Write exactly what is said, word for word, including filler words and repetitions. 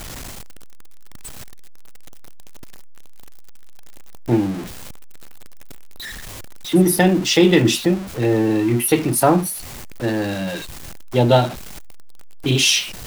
Hmm. Şimdi sen şey demiştin, e, yüksek lisans e, ya da iş